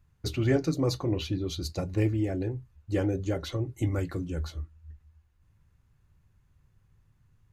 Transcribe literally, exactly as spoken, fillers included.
Estudiantes más conocidos está Debbie Allen, Janet Jackson y Michael Jackson.